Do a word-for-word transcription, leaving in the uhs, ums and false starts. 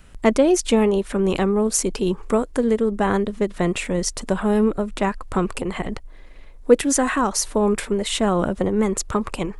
A day's journey from the Emerald City brought the little band of adventurers to the home of Jack Pumpkinhead, which was a house formed from the shell of an immense pumpkin.